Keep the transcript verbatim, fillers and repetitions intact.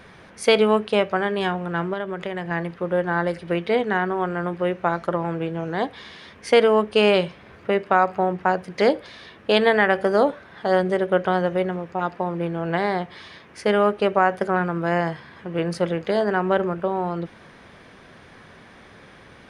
சரி ஓகே அப்போனா நீ அவங்க நம்பரை மட்டும் எனக்கு அனுப்பிவிடு, நாளைக்கு போயிட்டு நானும் அண்ணனும் போய் பார்க்குறோம் அப்படின்னோடனே சரி ஓகே போய் பார்ப்போம், பார்த்துட்டு என்ன நடக்குதோ அது வந்து இருக்கட்டும், அதை போய் நம்ம பார்ப்போம் அப்படின்னோடனே சரி ஓகே பார்த்துக்கலாம் நம்ம அப்படின்னு சொல்லிட்டு அந்த நம்பர் மட்டும் வந்து